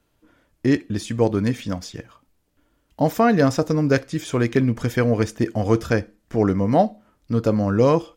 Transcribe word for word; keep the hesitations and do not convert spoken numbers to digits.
et les subordonnées financières. Enfin, il y a un certain nombre d'actifs sur lesquels nous préférons rester en retrait pour le moment, notamment l'or